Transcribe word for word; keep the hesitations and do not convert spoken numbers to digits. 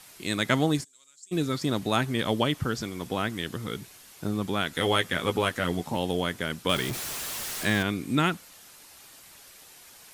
And like I've only what I've seen is I've seen a black na- a white person in a black neighborhood, and the black a white guy the black guy will call the white guy buddy, and not